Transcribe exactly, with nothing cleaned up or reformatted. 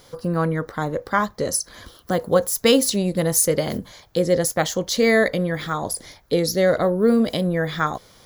working on your private practice. Like, what space are you going to sit in? Is it a special chair in your house? Is there a room in your house?